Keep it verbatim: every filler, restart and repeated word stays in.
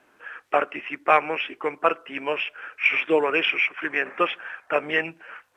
participamos y compartimos sus dolores, sus sufrimientos, también